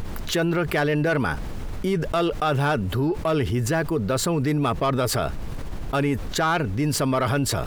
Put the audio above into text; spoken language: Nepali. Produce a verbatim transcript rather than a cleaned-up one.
चन्द्र क्यालेन्डरमा ईद अल अधा धु अल हिज्जाको दसौँ दिनमा पर्दछ अनि चार दिनसम्म रहन्छ।